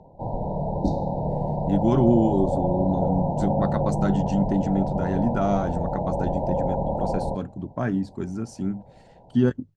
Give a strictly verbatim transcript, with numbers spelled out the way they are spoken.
rigoroso, uma, uma capacidade de entendimento da realidade, uma capacidade de entendimento do processo histórico do país, coisas assim, que